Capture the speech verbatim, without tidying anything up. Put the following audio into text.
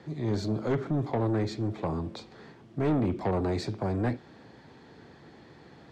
is an open pollinating plant, mainly pollinated by nectar.